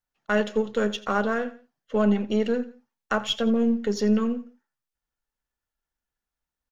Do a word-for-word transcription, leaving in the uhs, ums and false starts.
althochdeutsch Adal, vornehm edel, Abstammung, Gesinnung